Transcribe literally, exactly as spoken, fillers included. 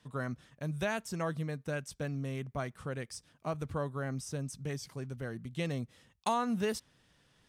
program, and that's an argument that's been made by critics of the program since basically the very beginning. On this